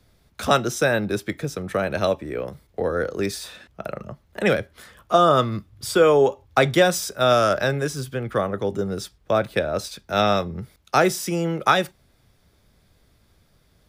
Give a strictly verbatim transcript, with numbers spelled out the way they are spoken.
condescend is because I'm trying to help you, or at least, I don't know. Anyway, um, so I guess, uh, and this has been chronicled in this podcast, um, I seem, I've